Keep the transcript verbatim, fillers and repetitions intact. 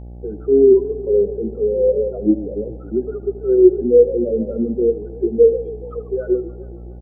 el sur, por el centro de Galicia, ¿no? Yo creo que esto es fundamentalmente cuestión de sociales,